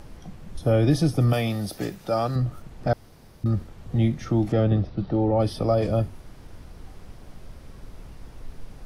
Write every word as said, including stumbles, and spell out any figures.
So this is the mains bit done. Neutral going into the door isolator.